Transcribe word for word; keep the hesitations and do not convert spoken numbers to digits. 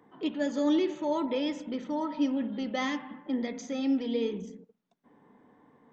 It was only four days before he would be back in that same village.